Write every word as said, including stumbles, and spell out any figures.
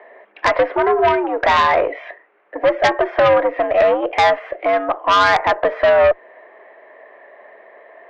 I just want to warn you guys, this episode is an A S M R episode.